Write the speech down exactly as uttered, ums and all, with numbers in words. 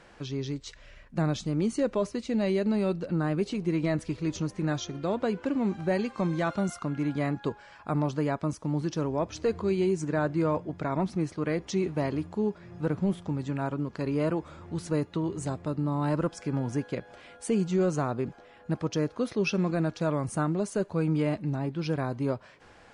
Žižić. Današnja emisija posvećena je jednoj od najvećih dirigentskih ličnosti našeg doba i prvom velikom japanskom dirigentu, a možda japanskom muzičaru uopšte, koji je izgradio u pravom smislu reči veliku, vrhunsku međunarodnu karijeru u svetu zapadnoevropske muzike. Seiji Ozavi. Na početku slušamo ga na čelu ansambla sa kojim je najduže radio.